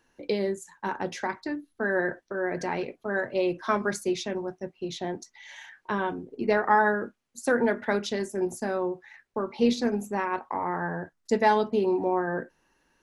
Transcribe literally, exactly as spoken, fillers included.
is uh, attractive for, for, a diet, for a conversation with the patient. Um, there are certain approaches, and so for patients that are developing more